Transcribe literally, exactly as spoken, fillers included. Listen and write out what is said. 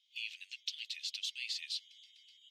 even in the tightest of spaces.